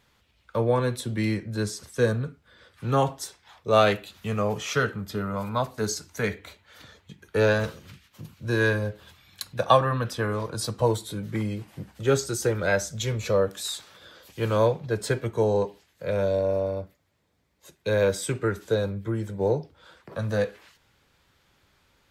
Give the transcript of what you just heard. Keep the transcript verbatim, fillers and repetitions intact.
I want it to be this thin, not like, you know, shirt material, not this thick. Uh, the the outer material is supposed to be just the same as Gymshark's, you know, the typical uh, uh, super thin, breathable, and the